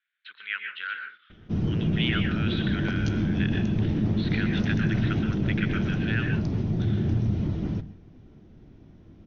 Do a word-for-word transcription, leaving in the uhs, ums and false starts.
Seconde Guerre mondiale, on oublie un peu ce que le, le ce qu'un dictateur d'extrême droite est capable de faire.